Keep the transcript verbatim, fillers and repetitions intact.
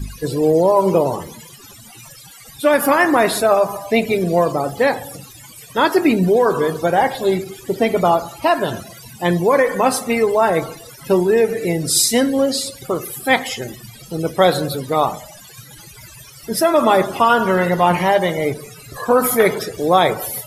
is long gone. So I find myself thinking more about death. Not to be morbid, but actually to think about heaven and what it must be like to live in sinless perfection in the presence of God. And some of my pondering about having a perfect life